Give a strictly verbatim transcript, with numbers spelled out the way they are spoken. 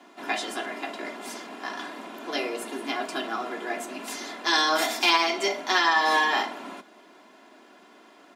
crushes on Rick Hunter. Uh, hilarious, because now Tony Oliver directs me. Um, and, uh...